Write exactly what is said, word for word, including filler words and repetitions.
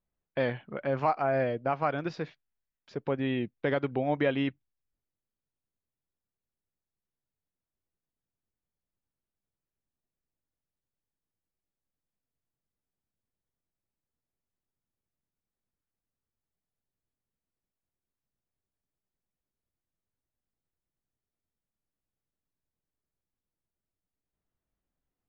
É, é, va- é, da varanda você, você pode pegar do bombe ali.